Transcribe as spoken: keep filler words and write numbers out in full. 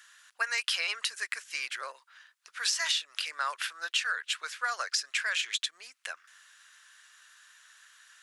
When they came to the cathedral, the procession came out from the church with relics and treasures to meet them.